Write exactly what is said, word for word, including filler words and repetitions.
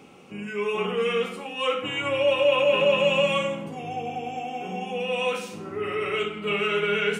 scendere